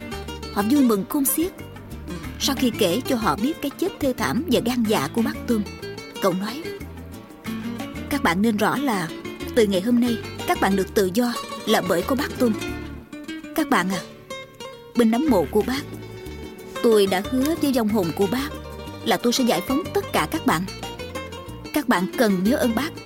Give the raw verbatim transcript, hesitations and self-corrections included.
Họ vui mừng khôn xiết. Sau khi kể cho họ biết cái chết thê thảm và gan dạ của bác Tuân, cậu nói: các bạn nên rõ là từ ngày hôm nay các bạn được tự do là bởi có bác Tuân. Các bạn à, bên nấm mộ của bác, tôi đã hứa với vong hồn của bác là tôi sẽ giải phóng tất cả các bạn. Các bạn cần nhớ ơn bác